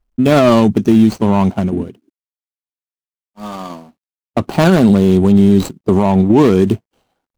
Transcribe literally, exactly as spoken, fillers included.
No, but they use the wrong kind of wood. Oh. Apparently, when you use the wrong wood,